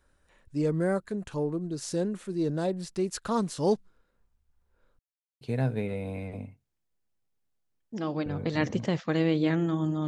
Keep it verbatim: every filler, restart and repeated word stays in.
The American told him to send for the United States consul. Que era de... No, bueno, el artista de Forever Young no, no,